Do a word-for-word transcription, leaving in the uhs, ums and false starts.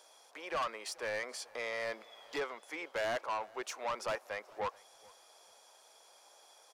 beat on these things and give them feedback on which ones I think work.